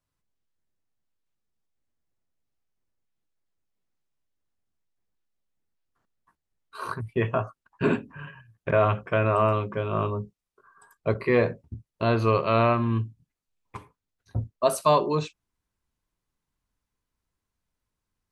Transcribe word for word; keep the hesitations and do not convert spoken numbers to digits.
Ja. Ja, keine Ahnung, keine Ahnung. Okay, also, ähm, was war ursprünglich,